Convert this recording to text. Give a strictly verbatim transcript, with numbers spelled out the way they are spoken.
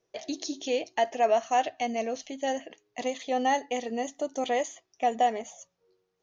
Iquique a trabajar en el Hospital Regional Ernesto Torres Galdames.